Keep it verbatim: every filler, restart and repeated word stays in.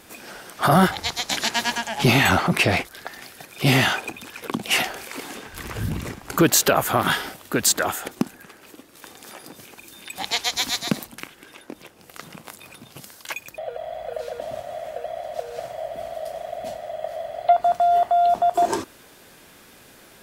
Huh? Yeah, okay. Yeah. Yeah. Good stuff, huh? Good stuff.